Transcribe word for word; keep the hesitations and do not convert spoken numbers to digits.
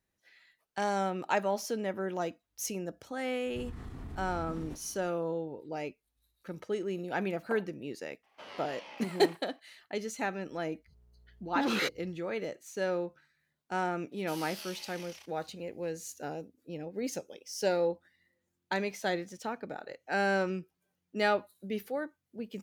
Um, I've also never, like, seen the play, um, so, like, completely new I mean, I've heard the music, but Mhm. I just haven't, like, watched it, enjoyed it, so, um, you know, my first time with watching it was, uh, you know, recently, so I'm excited to talk about it. Um, now, before we can